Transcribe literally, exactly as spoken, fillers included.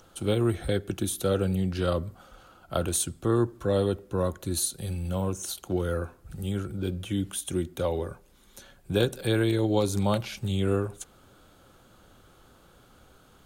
Very happy to start a new job at a superb private practice in North Square, near the Duke Street Tower. That area was much nearer